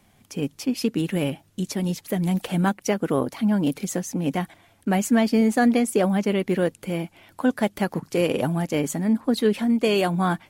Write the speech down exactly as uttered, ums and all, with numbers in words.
제칠십일 회 이천이십삼 년 개막작으로 상영이 됐었습니다. 말씀하신 선댄스 영화제를 비롯해 콜카타 국제영화제에서는 호주 현대영화